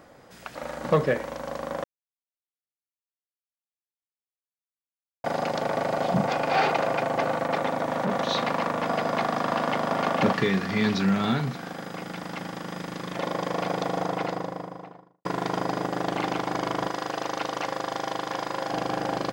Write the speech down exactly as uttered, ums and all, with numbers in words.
Okay. Oops. Okay, the hands are on.